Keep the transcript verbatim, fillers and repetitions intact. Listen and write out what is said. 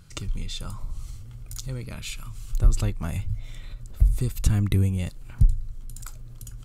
Give me a shell. Here we got a shell. That was like my fifth time doing it.